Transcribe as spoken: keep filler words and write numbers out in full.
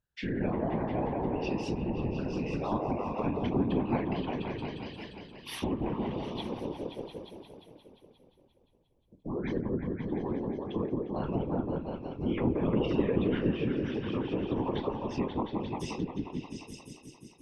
只让有一些信息然后就就来提负重不是不是不是你有没有一些就是就是工作上的一些